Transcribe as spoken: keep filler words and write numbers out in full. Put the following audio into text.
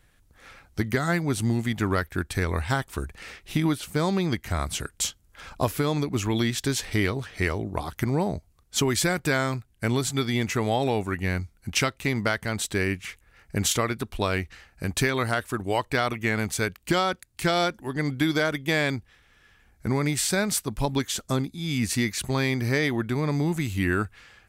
The guy was movie director Taylor Hackford. He was filming the concert, a film that was released as Hail, Hail, Rock and Roll. So we sat down and listened to the intro all over again, and Chuck came back on stage and started to play, and Taylor Hackford walked out again and said, "Cut, cut, we're going to do that again." And when he sensed the public's unease, he explained, "Hey, we're doing a movie here,